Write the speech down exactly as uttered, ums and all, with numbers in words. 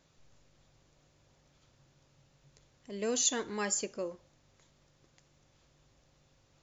леша масикл